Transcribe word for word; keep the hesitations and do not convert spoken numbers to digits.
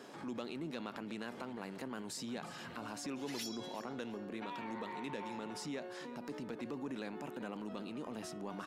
Lubang ini gak makan binatang, melainkan manusia. Alhasil gue membunuh orang dan memberi makan lubang ini daging manusia. Tapi tiba-tiba gue dilempar ke dalam lubang ini oleh sebuah